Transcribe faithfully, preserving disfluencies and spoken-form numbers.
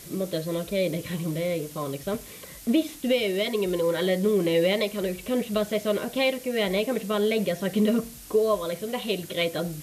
måtte sånn, ok, det kan jo det jeg er faen, liksom. Hvis du er uenig med noen, eller noen er uenig, kan du, kan du ikke bare si sånn, ok, dere er uenige, kan du ikke bare legge saken til å gå over, liksom. Det er helt greit at